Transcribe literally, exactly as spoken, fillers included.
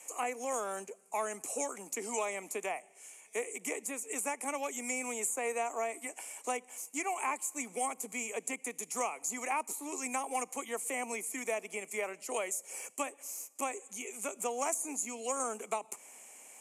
I learned are important to who I am today. It, it just, is that kind of what you mean when you say that, right? Like, you don't actually want to be addicted to drugs. You would absolutely not want to put your family through that again if you had a choice. But, but you, the, the lessons you learned about